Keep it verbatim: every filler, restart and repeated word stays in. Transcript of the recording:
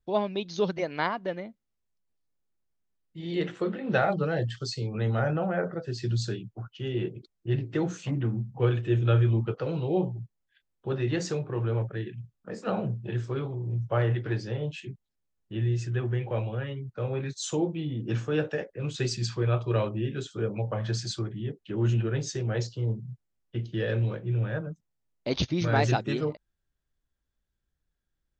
forma meio desordenada, né? E ele foi blindado, né? Tipo assim, o Neymar não era para ter sido isso aí, porque ele ter o filho, igual ele teve o Davi Luca tão novo, poderia ser um problema para ele. Mas não, ele foi o pai ali presente, ele se deu bem com a mãe, então ele soube, ele foi até, eu não sei se isso foi natural dele ou se foi uma parte de assessoria, porque hoje em dia eu nem sei mais quem, o que que é não é- e não é, né? É difícil demais Mas ele teve, saber.